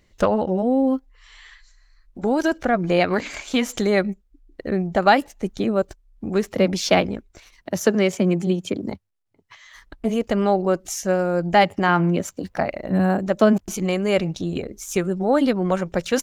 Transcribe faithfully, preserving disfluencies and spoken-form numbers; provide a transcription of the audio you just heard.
то будут проблемы, если давать такие вот быстрые обещания, особенно если они длительные. Кредиты могут дать нам несколько дополнительной энергии, силы воли, мы можем почувствовать,